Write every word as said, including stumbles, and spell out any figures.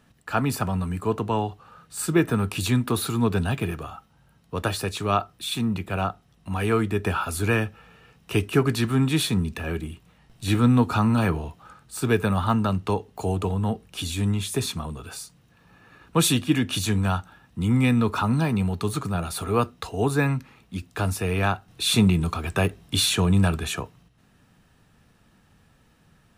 神様の御言葉をすべての基準とするのでなければ、私たちは真理から迷い出て外れ、結局自分自身に頼り、自分の考えをすべての判断と行動の基準にしてしまうのです。もし生きる基準が人間の考えに基づくなら、それは当然一貫性や真理の欠けた一生になるでしょう。